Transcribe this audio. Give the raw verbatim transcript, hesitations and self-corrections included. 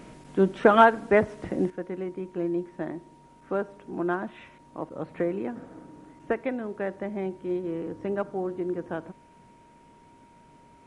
जो चार best infertility clinics हैं, फर्स्ट मोनाश ऑफ ऑस्ट्रेलिया, सेकंड हम कहते हैं कि सिंगापुर जिनके साथ